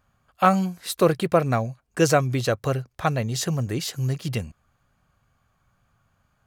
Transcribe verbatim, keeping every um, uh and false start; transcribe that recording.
आं स्ट'र किपारनाव गोजाम बिजाबफोर फान्नायनि सोमोन्दै सोंनो गिदों।